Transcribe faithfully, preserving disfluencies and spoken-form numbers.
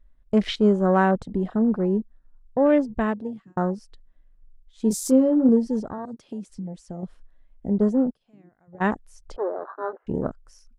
If she is allowed to be hungry, or is badly housed, she soon loses all taste in herself, and doesn't care a rat's tail how she looks.